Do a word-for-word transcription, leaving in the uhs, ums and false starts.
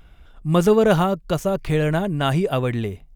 मजवर हा कसा खेळणा नाही आवडले.